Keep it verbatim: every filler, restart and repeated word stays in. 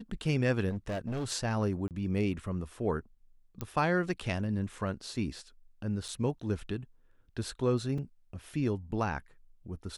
it became evident that no sally would be made from the fort, the fire of the cannon in front ceased, and the smoke lifted, disclosing a field black with the